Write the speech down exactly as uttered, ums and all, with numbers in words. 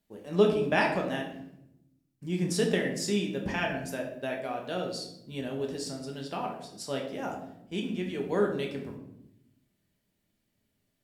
And looking back on that, you can sit there and see the patterns that, that God does, you know, with his sons and his daughters. It's like, yeah, he can give you a word and it can